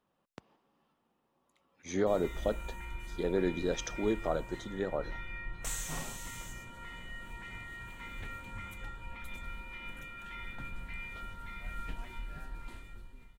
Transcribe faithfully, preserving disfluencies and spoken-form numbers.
jura le prote, qui avait le visage troué par la petite vérole.